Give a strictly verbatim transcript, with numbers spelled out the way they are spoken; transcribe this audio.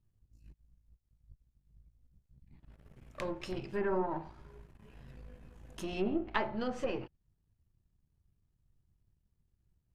Ok, pero... ¿Qué? Ah, no sé.